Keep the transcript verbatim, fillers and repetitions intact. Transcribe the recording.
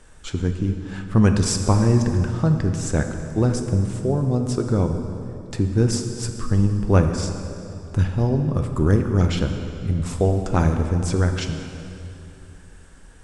Shiviki, from a despised and hunted sect less than four months ago, to this supreme place, the helm of great Russia in full tide of insurrection.